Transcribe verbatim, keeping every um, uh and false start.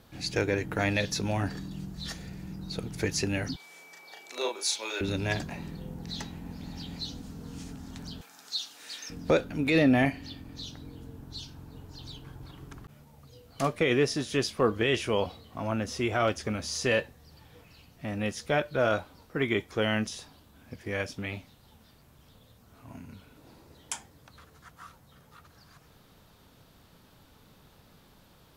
Still got to grind that some more so it fits in there a little bit smoother than that. But I'm getting there. Okay, this is just for visual. I want to see how it's going to sit. And it's got uh, pretty good clearance, if you ask me. Um,